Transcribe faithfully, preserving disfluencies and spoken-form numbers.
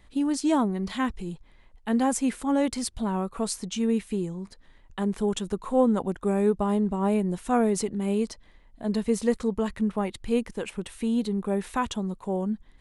He was young and happy, and as he followed his plough across the dewy field, and thought of the corn that would grow by and by in the furrows it made, and of his little black and white pig that would feed and grow fat on the corn,